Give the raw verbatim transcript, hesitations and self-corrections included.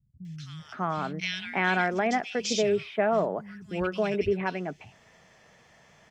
com. And our lineup for today's show, we're going to be having a